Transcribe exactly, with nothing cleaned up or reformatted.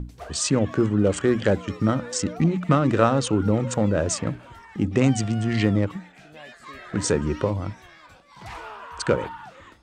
Si on peut vous l'offrir gratuitement, c'est uniquement grâce aux dons de fondations et d'individus généreux. Vous ne le saviez pas, hein? C'est correct.